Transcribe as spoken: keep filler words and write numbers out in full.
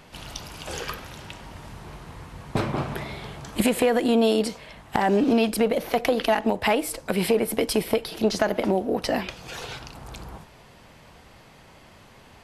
If you feel that you need, um, you need it to be a bit thicker, you can add more paste, or if you feel it's a bit too thick, you can just add a bit more water.